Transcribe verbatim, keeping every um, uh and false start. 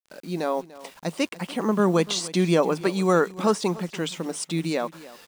you know, I think, I can't remember which studio it was, but you were posting pictures from a studio.